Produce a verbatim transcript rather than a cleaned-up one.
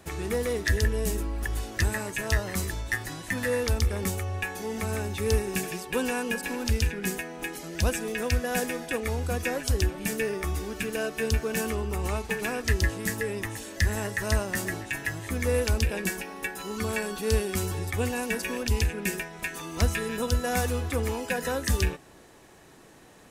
Belele bele mazam ahluleka mntana umanje isibona ngesikhuli hlule angikwazi nokulala ubuthongo ngikhathazekile uthi lapha enkwena noma wakho ngabe ngishile mazam ahluleka mntana umanje isibona ngesikhuli hlule angikwazi nokulala ubuthongo ngikhathazekile